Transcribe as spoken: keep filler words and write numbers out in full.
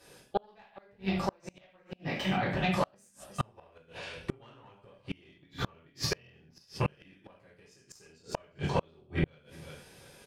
all about opening and closing everything that can open and close. I love it. The one I've got here, which kind of expands, like, like I guess it says open and close a window, but